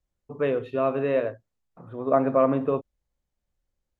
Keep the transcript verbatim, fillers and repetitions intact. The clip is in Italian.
europeo, si va a vedere, soprattutto anche il Parlamento